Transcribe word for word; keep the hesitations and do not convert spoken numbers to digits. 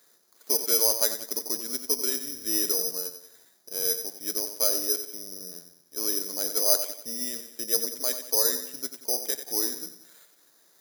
sofreram um ataque de crocodilo e sobreviveram, né? É, conseguiram sair assim, beleza, mas eu acho que seria muito mais sorte do que qualquer coisa.